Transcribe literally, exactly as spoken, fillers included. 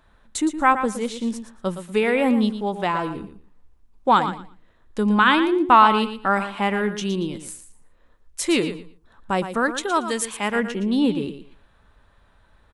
Two propositions of very unequal value. one. The mind and body are heterogeneous. two. By virtue of this heterogeneity,